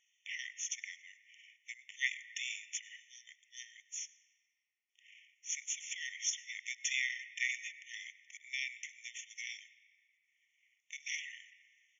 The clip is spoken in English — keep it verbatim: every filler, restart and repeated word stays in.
pairs together in bright deeds or heroic words. Since the first are like a dear daily bread that none can live without, the latter